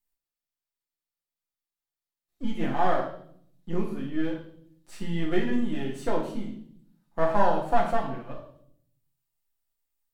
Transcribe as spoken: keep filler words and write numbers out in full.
一点二，有子曰：“其为人也孝悌，而好犯上者。”